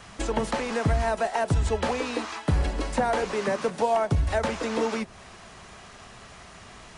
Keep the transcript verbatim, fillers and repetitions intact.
Someone speed, never have an absence of weed. Tired of being at the bar, everything Louis.